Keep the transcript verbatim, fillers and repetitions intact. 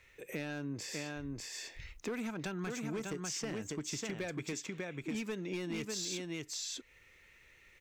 And and they really haven't done much with it since, which is too bad because too bad because even in its in its